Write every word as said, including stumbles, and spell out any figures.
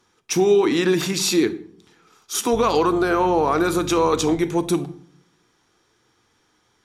조일희 씨, 수도가 얼었네요. 안에서 저 전기포트